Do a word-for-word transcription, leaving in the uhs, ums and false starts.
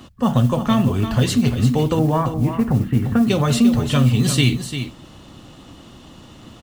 北韓國家媒體星期五報道話，與此同時，新嘅衛星圖像顯示